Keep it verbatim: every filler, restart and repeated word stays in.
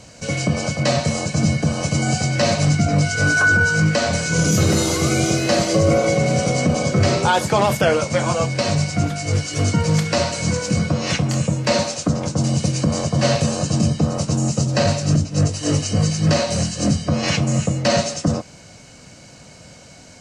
Ah, it's gone off there a little bit, hold on.